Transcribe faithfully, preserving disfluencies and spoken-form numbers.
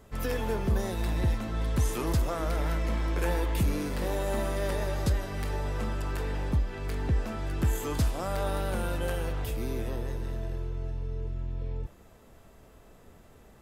दिल में सुबह रखी है, सुबह रखी है।